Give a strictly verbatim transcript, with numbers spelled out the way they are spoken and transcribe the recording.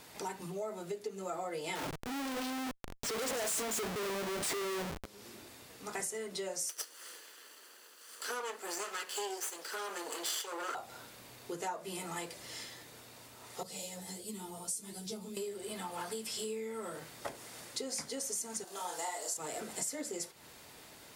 like more of a victim than I already am. So what's that sense of being able to, like I said, just come and present my case and come and, and show up without being like, okay, you know, somebody gonna jump on me, you know, when I leave here, or just just a sense of knowing that it's like, I mean, seriously, it's